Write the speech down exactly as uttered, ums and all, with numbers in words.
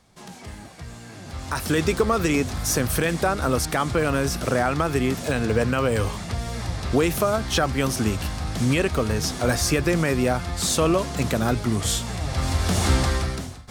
Atlético Madrid se enfrentan a los campeones Real Madrid en el Bernabéu. UEFA Champions League, miércoles a las siete y media, solo en Canal Plus.